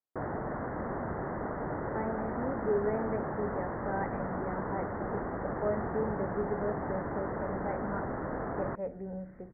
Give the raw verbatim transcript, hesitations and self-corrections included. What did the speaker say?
Finally, they went back to their car and their hearts ached upon seeing the visible scratches and bite marks that had been inflicted.